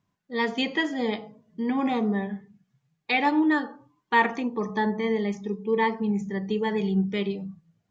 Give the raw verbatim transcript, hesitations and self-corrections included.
Las dietas de Núremberg eran una parte importante de la estructura administrativa del imperio.